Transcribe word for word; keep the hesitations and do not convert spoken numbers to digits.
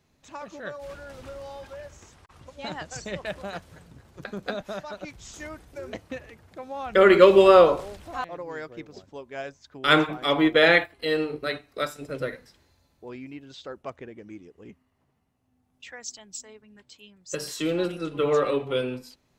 Taco sure. Bell order in the middle of all this? Yes. Fucking shoot them. Come on. Cody, go below. Oh, don't worry, I'll keep us afloat, guys. It's cool. I'm. I'll be back in like less than ten seconds. Well, you needed to start bucketing immediately. Tristan saving the team. As soon as the door opens,